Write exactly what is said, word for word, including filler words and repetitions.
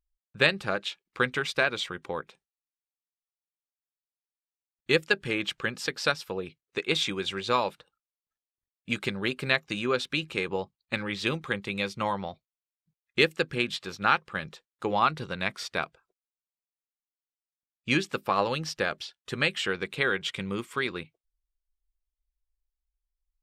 Then touch Printer Status Report. If the page prints successfully, the issue is resolved. You can reconnect the U S B cable and resume printing as normal. If the page does not print, go on to the next step. Use the following steps to make sure the carriage can move freely.